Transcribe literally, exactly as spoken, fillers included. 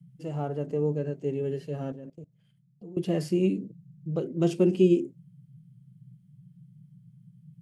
से हार जाते हैं, वो कहता है तेरी वज़ह से हार जाते हैं। तो कुछ ऐसी ब बचपन की